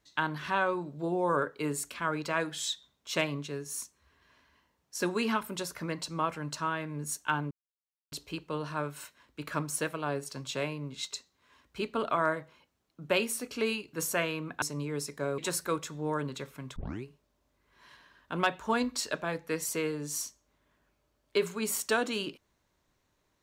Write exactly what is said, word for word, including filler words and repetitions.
and how war is carried out changes. So we haven't just come into modern times and people have become civilized and changed. People are basically the same as in years ago, you just go to war in a different way. And my point about this is, if we study